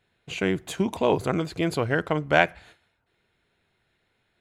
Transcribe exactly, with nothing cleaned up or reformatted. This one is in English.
Shave too close under the skin so hair comes back.